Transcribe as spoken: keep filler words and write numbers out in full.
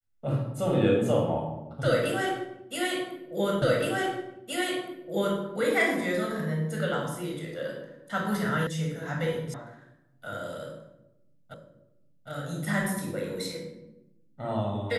这么严重哦？对，因为因为我对，因为因为我我一开始觉得说，可能这个老师也觉得他不想要学，可他被影响，呃呃，以他自己为优先。